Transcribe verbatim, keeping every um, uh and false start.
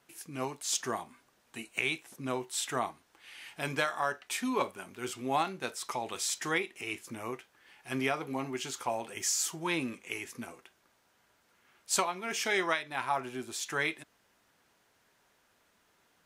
Note strum, the eighth note strum. And there are two of them. There's one that's called a straight eighth note and the other one which is called a swing eighth note. So I'm going to show you right now how to do the straight.